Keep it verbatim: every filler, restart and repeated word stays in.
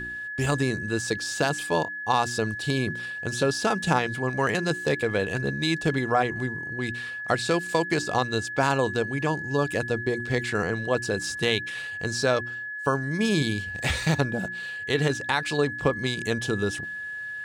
building the successful, awesome team. And so sometimes when we're in the thick of it and the need to be right, we we are so focused on this battle that we don't look at the big picture and what's at stake. And so for me, and uh, it has actually put me into this